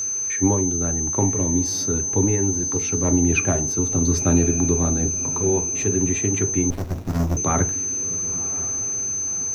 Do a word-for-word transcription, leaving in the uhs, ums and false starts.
Moim zdaniem kompromis pomiędzy potrzebami mieszkańców. Tam zostanie wybudowany około siedemdziesięciopięciometrowy park.